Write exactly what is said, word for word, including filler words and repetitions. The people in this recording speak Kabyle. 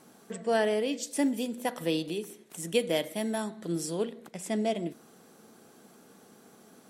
Buɛririǧ d tamdint taqbaylit tezga-d ar tama n unẓul asamar n